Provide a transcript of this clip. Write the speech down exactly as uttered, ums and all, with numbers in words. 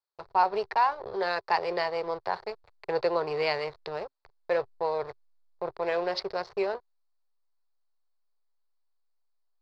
fábrica, una cadena de montaje, que no tengo ni idea de esto, ¿eh? Pero por, por poner una situación,